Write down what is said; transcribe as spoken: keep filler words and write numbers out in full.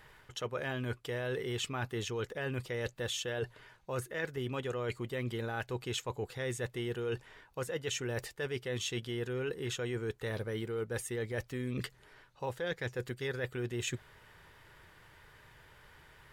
Csaba elnökkel és Máté Zsolt elnökhelyettessel az erdélyi magyar ajkú gyengénlátók és vakok helyzetéről, az egyesület tevékenységéről és a jövő terveiről beszélgetünk. Ha felkeltettük érdeklődésük